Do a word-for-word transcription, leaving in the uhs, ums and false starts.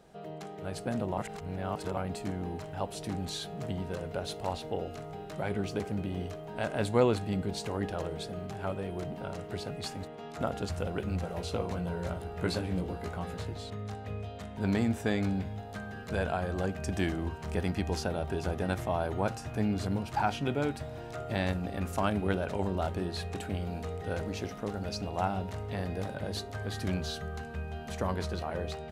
I spend a lot now trying to help students be the best possible writers they can be, as well as being good storytellers and how they would uh, present these things, not just uh, written, but also when they're uh, presenting their work at conferences. The main thing that I like to do, getting people set up, is identify what things they're most passionate about and, and find where that overlap is between the research program that's in the lab and uh, a, a student's strongest desires.